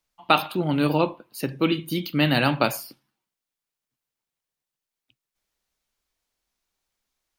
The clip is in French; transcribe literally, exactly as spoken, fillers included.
Partout en Europe, cette politique mène à l'impasse.